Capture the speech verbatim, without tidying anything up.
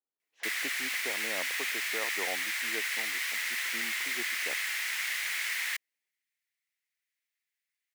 Cette technique permet à un processeur de rendre l'utilisation de son plus clean plus efficace.